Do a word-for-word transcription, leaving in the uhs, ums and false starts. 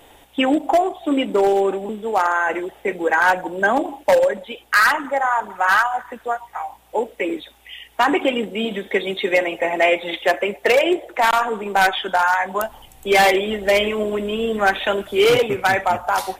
que o consumidor, o usuário, o segurado não pode agravar a situação. Ou seja, sabe aqueles vídeos que a gente vê na internet de que já tem três carros embaixo d'água e aí vem um uninho achando que ele vai passar por